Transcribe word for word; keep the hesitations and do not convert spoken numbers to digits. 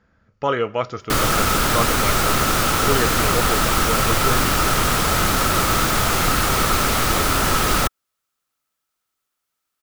paljon vastustusta kantapaikkaa kuljettiin lopulta.